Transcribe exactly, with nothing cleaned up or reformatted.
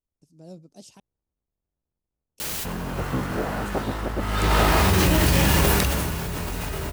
ما بيبقاش حاجه.